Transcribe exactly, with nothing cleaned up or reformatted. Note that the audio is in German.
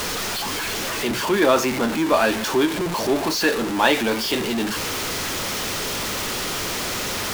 Im Frühjahr sieht man überall Tulpen, Krokusse und Maiglöckchen in den